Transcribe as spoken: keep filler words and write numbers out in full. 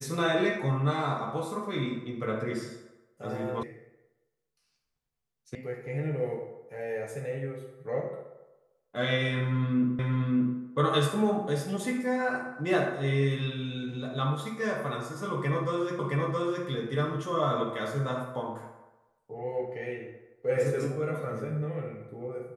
Es una L con una apóstrofe y imperatriz. Así Ah, no. ok. Sí, pues, ¿qué género eh, hacen ellos? ¿Rock? Em, em, bueno, es como, es música, mira, el- la, la música francesa lo que he notado es de, lo que he notado es de que le tira mucho a lo que hace Daft Punk. Oh, ok. Pues Ese, ese ese grupo era tipo de francés, género. ¿no? El tubo de...